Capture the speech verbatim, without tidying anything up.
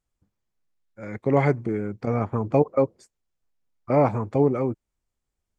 آه، كل واحد ب- بتاع- احنا هنطول قوي. اه احنا هنطول قوي.